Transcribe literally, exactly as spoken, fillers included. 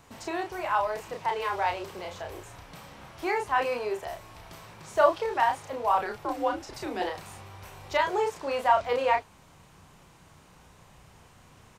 two to three hours depending on riding conditions. Here's how you use it. Soak your vest in water for one to two minutes. Gently squeeze out any excess